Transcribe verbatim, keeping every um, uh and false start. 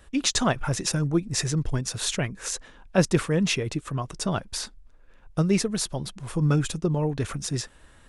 Each type has its own weaknesses and points of strengths, as differentiated from other types, and these are responsible for most of the moral differences